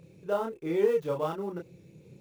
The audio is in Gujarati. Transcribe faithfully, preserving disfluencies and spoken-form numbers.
મેદાન એળે જવાનું નથી.